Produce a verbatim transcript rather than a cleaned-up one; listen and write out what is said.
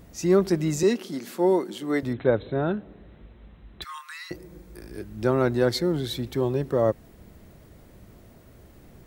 Si on te disait qu'il faut jouer du clavecin, tourner dans la direction où je suis tourné par